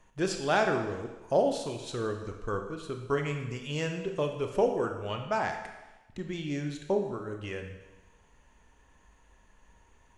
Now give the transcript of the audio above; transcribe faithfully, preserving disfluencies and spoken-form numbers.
This latter rope also served the purpose of bringing the end of the forward one back to be used over again.